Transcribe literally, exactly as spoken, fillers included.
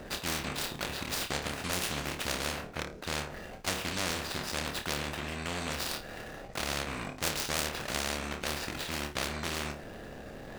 to basically explore information with each other. But uh, as you know, since then it's grown into an enormous um, website, um, basically used by a million